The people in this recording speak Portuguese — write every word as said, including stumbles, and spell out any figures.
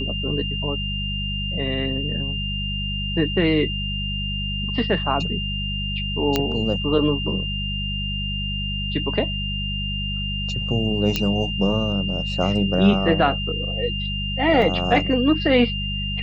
da banda de rock. É... Você... Não sei se você sabe. Tipo, Tipo, Le- dos anos. Tipo o quê? tipo Legião Urbana, Charlie Isso, Brown, exato. É, é, tipo, é que a eu não sei.